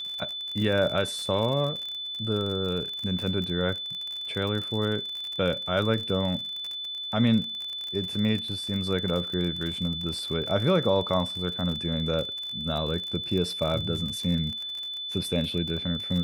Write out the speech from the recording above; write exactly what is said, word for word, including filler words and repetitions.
I, yeah, I saw the Nintendo Direct trailer for it, but I like don't. I mean, it to me it just seems like an upgraded version of the Switch. I feel like all consoles are kind of doing that now. Like the P S five doesn't seem substantially different from